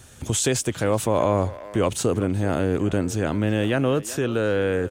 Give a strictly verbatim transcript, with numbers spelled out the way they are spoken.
proces, det kræver for at blive optaget på den her øh, uddannelse her. Men øh, jeg nåede til øh,